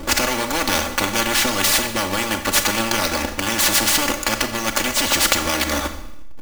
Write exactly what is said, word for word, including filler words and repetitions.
второго года, когда решалась судьба войны под Сталинградом, для СССР это было критически важно.